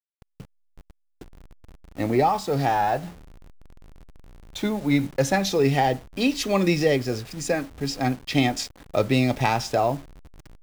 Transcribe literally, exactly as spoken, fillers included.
And we also had two, we essentially had each one of these eggs has a fifty percent chance of being a pastel.